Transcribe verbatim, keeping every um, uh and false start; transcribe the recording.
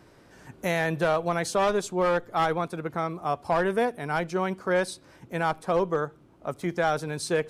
And uh, when I saw this work, I wanted to become a part of it, and I joined Chris in October of two thousand six